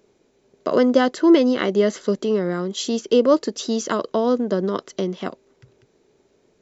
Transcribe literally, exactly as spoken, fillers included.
but when there are too many ideas floating around she is able to tease out all the knots and help